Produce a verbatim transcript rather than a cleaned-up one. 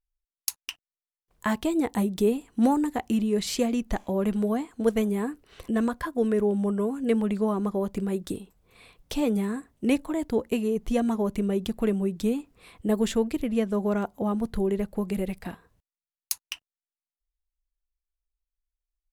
Akenya aingĩ monaga irio cia rita o rĩmwe mũthenya na makagũmĩrwo mũno nĩ mũrigo wa magoti maingĩ. Kenya nĩ ĩkoretwo ĩgĩtia magoti maingĩ kũrĩ mũingĩ na gũcũngĩrĩria thogora wa mũtũrĩre kuongerereka.